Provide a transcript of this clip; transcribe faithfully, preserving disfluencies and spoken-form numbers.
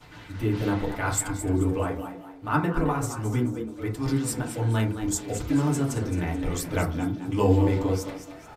Vítejte na podcastu Code of Life. Máme pro vás novinku. Vytvořili jsme online kurz optimalizace dne pro zdraví, dlouhověkost